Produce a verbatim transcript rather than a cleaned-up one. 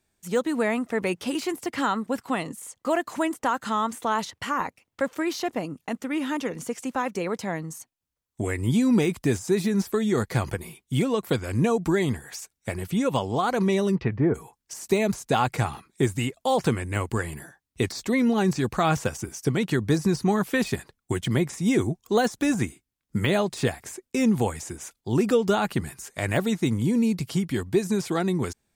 you'll be wearing for vacations to come with Quince. Go to quince.com slash pack for free shipping and three sixty-five day returns. When you make decisions for your company, you look for the no-brainers. And if you have a lot of mailing to do, Stamps dot com is the ultimate no-brainer. It streamlines your processes to make your business more efficient, which makes you less busy. Mail checks, invoices, legal documents, and everything you need to keep your business running with